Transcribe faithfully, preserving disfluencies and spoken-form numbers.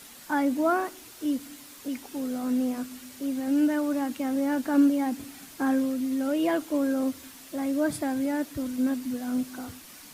aigua i, i colònia. I vam veure que havia canviat l'olor i el color. L'aigua s'havia tornat blanca.